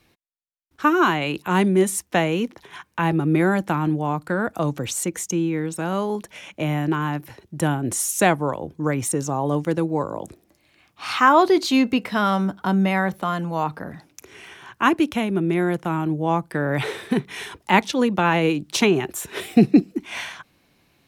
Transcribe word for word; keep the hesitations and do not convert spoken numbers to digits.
Hi, I'm Miss Faith. I'm a marathon walker, over sixty years old, and I've done several races all over the world. How did you become a marathon walker? I became a marathon walker actually by chance.